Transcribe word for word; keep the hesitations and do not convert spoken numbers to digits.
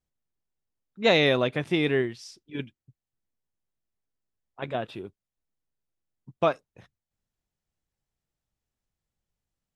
Yeah, yeah, yeah, like a theaters. You'd. I got you. But